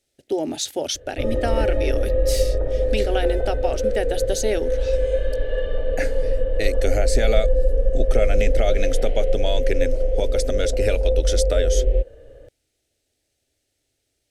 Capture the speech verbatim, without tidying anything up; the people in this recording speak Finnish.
Tuomas Forsberg, mitä arvioit? Minkälainen tapaus? Mitä tästä seuraa? Eiköhän siellä Ukraina niin traaginen kuin tapahtuma onkin, niin huokasta myöskin helpotuksesta, jos